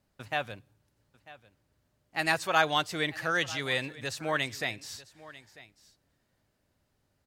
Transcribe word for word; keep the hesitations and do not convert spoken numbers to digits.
of heaven. And that's what I want to encourage you in this morning, saints.